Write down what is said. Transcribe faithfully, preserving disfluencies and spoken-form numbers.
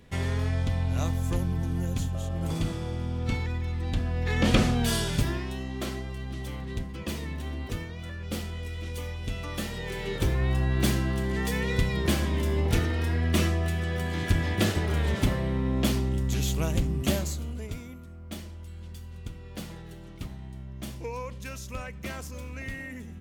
out from the restless night. You're just like gasoline, oh, just like gasoline.